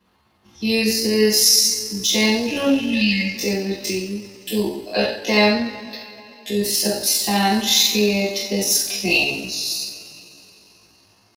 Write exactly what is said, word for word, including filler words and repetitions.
uses general relativity to attempt to substantiate his claims.